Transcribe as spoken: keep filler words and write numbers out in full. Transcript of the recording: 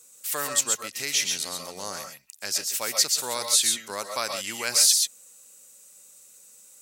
firm's reputation is on the line as it fights a fraud suit brought by the U S